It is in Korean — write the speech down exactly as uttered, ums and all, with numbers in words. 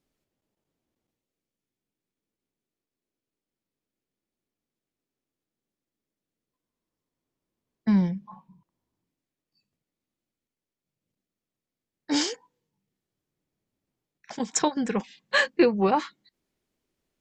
응. 처음 들어. 이거 뭐야?